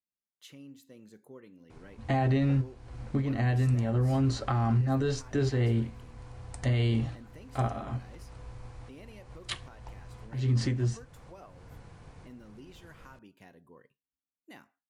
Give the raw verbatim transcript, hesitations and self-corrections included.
change things accordingly, right? Add in, we can add in the other ones. Um, now there's there's a a uh, as you can see, this in the leisure hobby category. Now,